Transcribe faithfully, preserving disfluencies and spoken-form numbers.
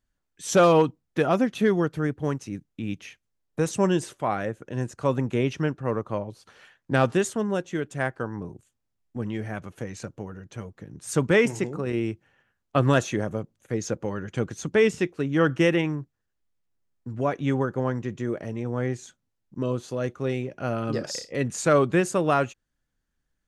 So the other two were three points e- each. This one is five, and it's called Engagement Protocols. Now, this one lets you attack or move when you have a face-up order token. So basically, mm-hmm. unless you have a face-up order token. So basically, you're getting what you were going to do anyways, most likely. Um, yes. And so this allows